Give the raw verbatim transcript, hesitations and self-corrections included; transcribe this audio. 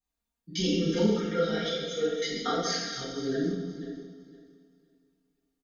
Die im Burgbereich erfolgten Ausgrabungen